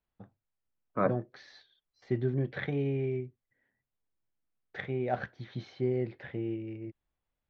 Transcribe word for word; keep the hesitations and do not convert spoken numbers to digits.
Ouais. Donc, c'est devenu très, très artificiel, très.